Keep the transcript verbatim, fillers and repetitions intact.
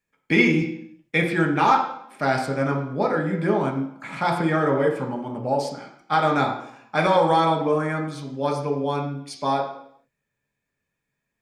B, if you're not faster than him, what are you doing half a yard away from him when the ball snapped? I don't know. I thought Ronald Williams was the one spot